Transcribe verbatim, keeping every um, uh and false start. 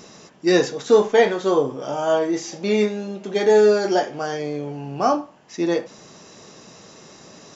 Yes, also friend also. Uh, it's been together like my mum say that